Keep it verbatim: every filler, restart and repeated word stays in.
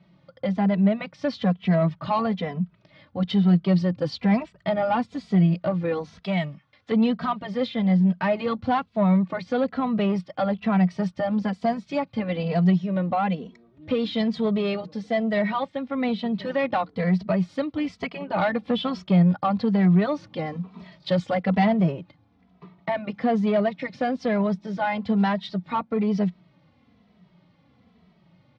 is that it mimics the structure of collagen, which is what gives it the strength and elasticity of real skin. The new composition is an ideal platform for silicone-based electronic systems that sense the activity of the human body. Patients will be able to send their health information to their doctors by simply sticking the artificial skin onto their real skin, just like a band-aid. And because the electric sensor was designed to match the properties of